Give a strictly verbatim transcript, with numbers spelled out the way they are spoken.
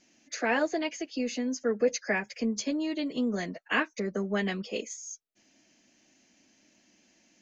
Trials and executions for witchcraft continued in England after the Wenham case.